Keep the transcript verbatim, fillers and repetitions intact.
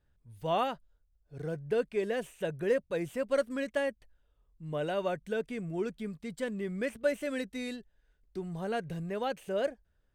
व्वा! रद्द केल्यास सगळे पैसे परत मिळतायत. मला वाटलं की मूळ किंमतीच्या निम्मेच पैसे मिळतील. तुम्हाला धन्यवाद, सर.